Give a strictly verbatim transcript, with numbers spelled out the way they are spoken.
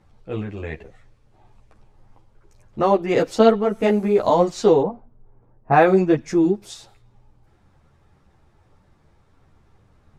a little later. Now, the absorber can be also having the tubes